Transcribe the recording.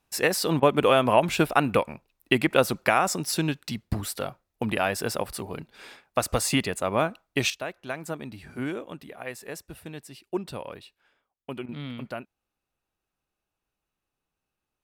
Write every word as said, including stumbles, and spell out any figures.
I S S und wollt mit eurem Raumschiff andocken. Ihr gebt also Gas und zündet die Booster, um die I S S aufzuholen. Was passiert jetzt aber? Ihr steigt langsam in die Höhe und die I S S befindet sich unter euch. Und, und, Mhm. und dann